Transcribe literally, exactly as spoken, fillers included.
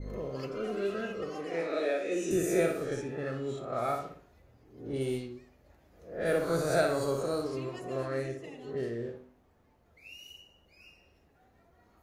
No, me parece que en realidad es cierto que sí tiene mucho trabajo. Y, pero pues, o sea, nosotros no es... Eh,